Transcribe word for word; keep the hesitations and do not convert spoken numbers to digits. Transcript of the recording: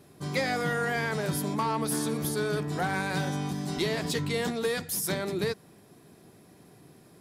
Gather around as Mama Soup surprise. Yeah, chicken lips and lit.